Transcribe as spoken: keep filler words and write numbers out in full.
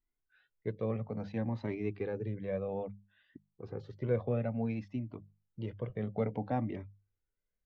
que todos lo conocíamos ahí de que era dribleador, o sea, su estilo de juego era muy distinto, y es porque el cuerpo cambia.